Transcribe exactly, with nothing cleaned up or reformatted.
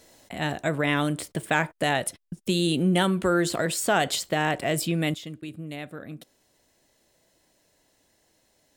uh, around the fact that the numbers are such that, as you mentioned, we've never encountered